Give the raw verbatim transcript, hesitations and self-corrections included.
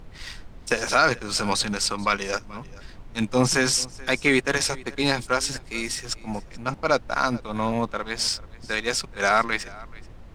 Se sabe que sus emociones son válidas, ¿no? Entonces hay que evitar esas pequeñas frases que dices como que no es para tanto, ¿no? Tal vez deberías superarlo y